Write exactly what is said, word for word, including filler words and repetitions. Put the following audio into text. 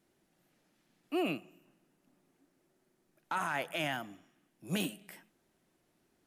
Mm. I am meek.